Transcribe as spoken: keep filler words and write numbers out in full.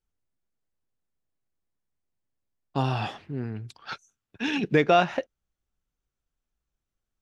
아, 음. 내가 해-